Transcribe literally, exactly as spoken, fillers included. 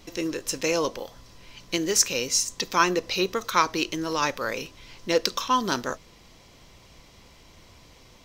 everything that's available. In this case, to find the paper copy in the library, note the call number